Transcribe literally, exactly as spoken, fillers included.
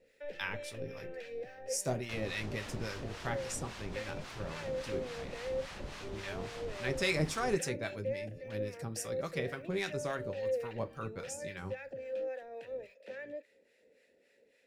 actually like study it and get to the, the practice something and not throw and do it right, you know. And I take I try to take that with me when it comes to like, okay, if I'm putting out this article, it's for what purpose, you know.